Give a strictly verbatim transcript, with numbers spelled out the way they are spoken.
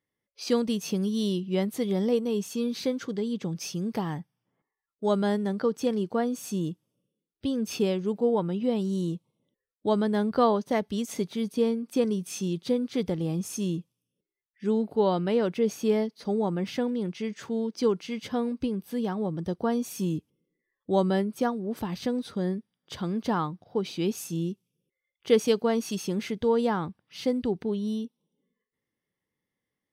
兄弟情谊源自人类内心深处的一种情感，我们能够建立关系，并且如果我们愿意，我们能够在彼此之间建立起真挚的联系。如果没有这些从我们生命之初就支撑并滋养我们的关系，我们将无法生存、成长或学习。这些关系形式多样，深度不一。